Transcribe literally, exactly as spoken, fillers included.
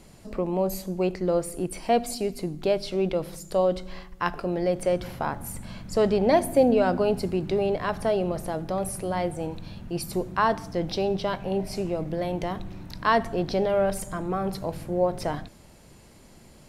promotes weight loss. It helps you to get rid of stored accumulated fats. So the next thing you are going to be doing after you must have done slicing is to add the ginger into your blender. Add a generous amount of water.